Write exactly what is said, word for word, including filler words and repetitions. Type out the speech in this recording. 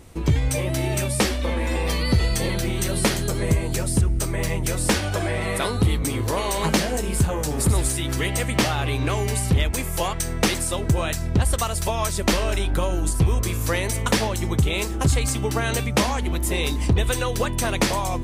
Baby, you're Superman. Baby, you're Superman. You're Superman. You're Superman. Don't get me wrong, I love these hoes. It's no secret, everybody knows. Yeah, we fuck, bitch, so what? That's about as far as your buddy goes. We'll be friends, I'll call you again. I'll chase you around every bar you attend. Never know what kind of car